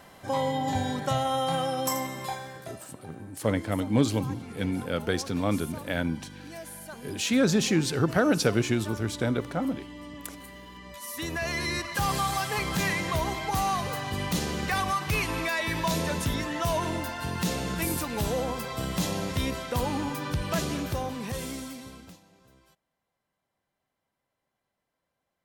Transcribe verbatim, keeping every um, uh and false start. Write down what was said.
Funny comic Muslim in, uh, based in London, and she has issues, her parents have issues with her stand-up comedy.